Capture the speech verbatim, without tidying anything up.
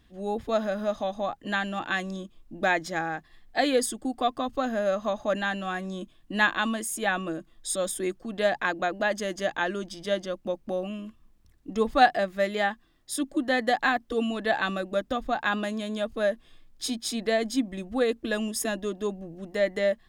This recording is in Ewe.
ʋuwo ƒe hehexɔxɔ nanɔ anyi gbadzaa eye sukukɔkɔ ƒe hehexɔxɔ nanɔ anyi na ame sia ame sɔsɔe ku ɖe agbagbadzedze alo dzidzedzekpɔkpɔ ŋu. Ɖoƒe evelia, sukudede ato mo ɖe amegbetɔ ƒe amenyenye ƒe tsitsi ɖe edzi bliboe kple ŋusẽdodo bubu dede